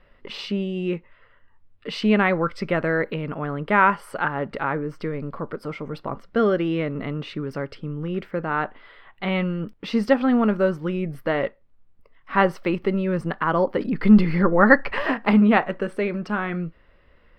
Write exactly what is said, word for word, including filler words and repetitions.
she she and I worked together in oil and gas. Uh, I was doing corporate social responsibility, and, and she was our team lead for that. And she's definitely one of those leads that has faith in you as an adult that you can do your work. And yet at the same time,